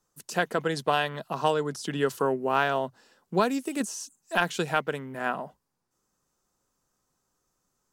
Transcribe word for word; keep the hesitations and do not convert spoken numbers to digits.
tech companies buying a Hollywood studio for a while. Why do you think it's actually happening now?